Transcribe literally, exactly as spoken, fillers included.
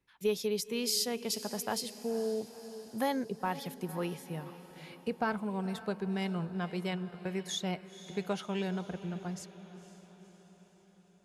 διαχειριστείς και σε καταστάσεις που δεν υπάρχει αυτή η βοήθεια. Υπάρχουν γονείς που επιμένουν να πηγαίνουν το παιδί τους σε τυπικό σχολείο ενώ πρέπει να πάει